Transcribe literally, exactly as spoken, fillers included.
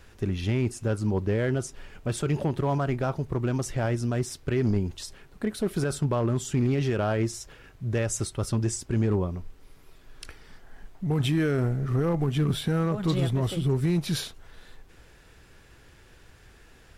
inteligentes, cidades modernas, mas o senhor encontrou a Maringá com problemas reais mais prementes. Eu queria que o senhor fizesse um balanço em linhas gerais dessa situação, desse primeiro ano. Bom dia, Joel, bom dia, Luciano, bom a todos dia, os nossos prefeito. ouvintes.